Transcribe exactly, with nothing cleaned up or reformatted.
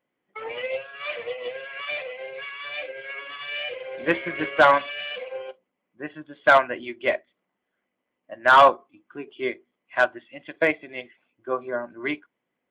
This is the sound. This is the sound that you get. And now you click here, you have this interface, and then you go here on the rec